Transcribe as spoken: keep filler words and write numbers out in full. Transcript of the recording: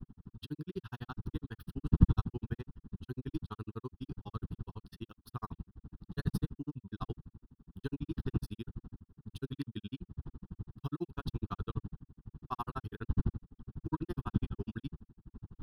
جنگلی حیات کے محفوظ علاقوں میں جنگلی جانوروں کی اور بھی بہت سی اقسام جیسے اون بلاؤ، جنگلی خنزیر، جنگلی بلی، پھلوں کا چمگادڑ، پاڑا ہرن، اڑنے والی لومڑی،